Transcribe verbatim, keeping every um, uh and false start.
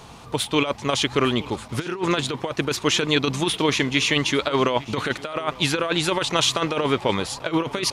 Postulat naszych rolników: wyrównać dopłaty bezpośrednie do dwieście osiemdziesiąt euro do hektara i zrealizować nasz sztandarowy pomysł. Europejski